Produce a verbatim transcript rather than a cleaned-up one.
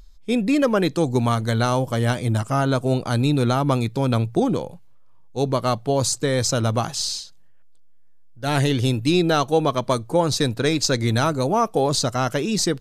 Hindi naman ito gumagalaw kaya inakala kong anino lamang ito ng puno o baka poste sa labas. Dahil hindi na ako makapag-concentrate sa ginagawa ko sa kakaisip